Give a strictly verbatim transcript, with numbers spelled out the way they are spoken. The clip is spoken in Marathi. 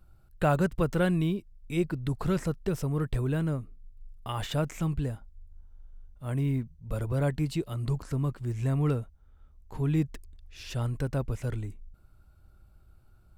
कागदपत्रांनी एक दुखरं सत्य समोर ठेवल्यानं आशाच संपल्या आणि भरभराटीची अंधुक चमक विझल्यामुळं खोलीत शांतता पसरली.